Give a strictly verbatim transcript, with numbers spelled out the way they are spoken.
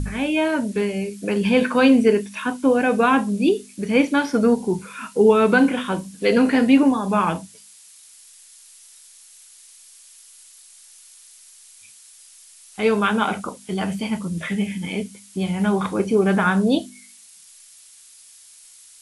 معايا ب... اللي هي الكوينز اللي بتتحط ورا بعض دي، بتهيألي اسمها سودوكو، وبنك الحظ، لانهم كانوا بيجوا مع بعض. ايوه معانا ارقام، لا بس احنا كنا بنتخانق خناقات، يعني انا واخواتي وولاد عمي.